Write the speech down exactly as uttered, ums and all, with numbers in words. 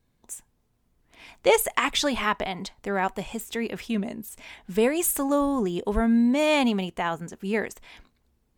This actually happened throughout the history of humans, very slowly over many, many thousands of years.